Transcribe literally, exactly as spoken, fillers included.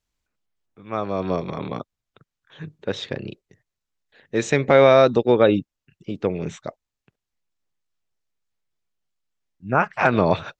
まあまあまあまあまあ。確かに。え、先輩はどこがいい、いいと思うんですか？中野。